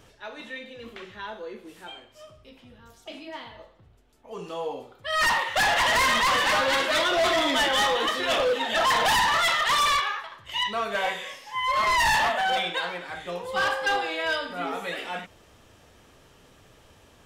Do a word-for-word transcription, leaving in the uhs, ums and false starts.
Are we drinking if we have or if we haven't? If you have. If you have. Oh no. No, guys. I mean, I mean, I don't smoke. No, I mean, I